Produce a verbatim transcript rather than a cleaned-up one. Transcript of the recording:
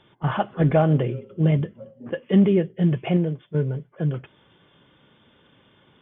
Mahatma Gandhi led the Indian independence movement in the